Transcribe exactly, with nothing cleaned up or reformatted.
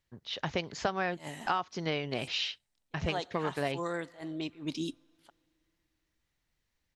I think somewhere yeah. afternoon-ish. I think like probably. Half four, then maybe we'd eat.